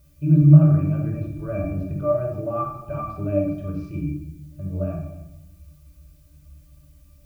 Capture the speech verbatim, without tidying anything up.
He was muttering under his breath as the guards locked Doc's legs to a seat and left.